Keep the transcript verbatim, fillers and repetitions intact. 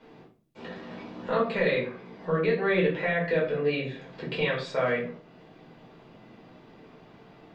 Okay, we're getting ready to pack up and leave the campsite.